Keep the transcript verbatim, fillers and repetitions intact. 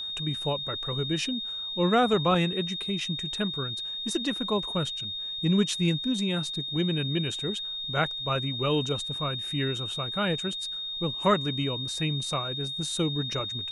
to be fought by prohibition, or rather by an education to temperance, is a difficult question, in which the enthusiastic women and ministers, backed by the well-justified fears of psychiatrists, will hardly be on the same side as the sober judgment